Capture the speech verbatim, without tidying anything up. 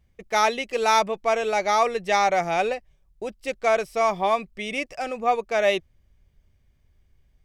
दीर्घकालिक लाभ पर लगाओल जा रहल उच्च कर सँ हम पीड़ित अनुभव करैत छी।